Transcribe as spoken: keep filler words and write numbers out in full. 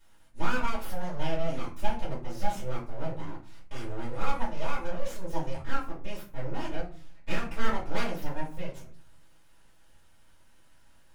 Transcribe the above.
That excellent lady had taken a position at the window, and whenever the evolutions of the alphabet permitted, I caught a glimpse of her features.